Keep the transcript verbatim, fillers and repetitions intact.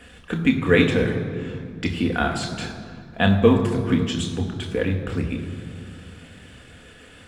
Could be greater, Dickie asked, and both the creatures looked very pleased.